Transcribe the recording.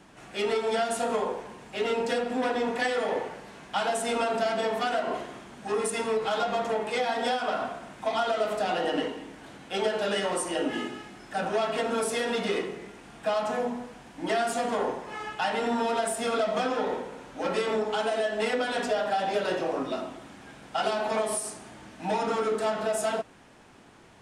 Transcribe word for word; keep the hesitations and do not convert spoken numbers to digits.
inin yasoto inin tenkuwanin kayro ala simantaɓen fanan pour sinu alabato ke a ñama ko ala laftala ñame e ñantala yo siyandi kaduwa kendo siyandi je katu ñasoto anin mola siyola balo wodemu ala la nemanati akadi ala jolla ala koros modo do tarta san